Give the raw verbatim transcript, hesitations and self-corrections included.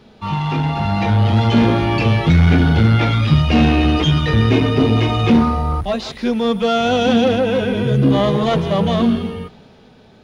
Aşkımı ben anlatamam,